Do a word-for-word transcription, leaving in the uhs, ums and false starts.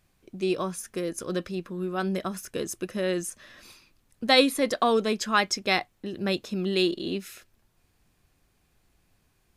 the Oscars or the people who run the Oscars, because they said, oh, they tried to get make him leave.